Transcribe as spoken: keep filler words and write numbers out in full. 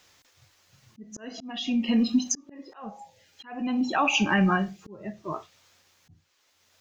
Mit solchen Maschinen kenne ich mich zufällig aus. Ich habe nämlich auch schon einmal, fuhr er fort.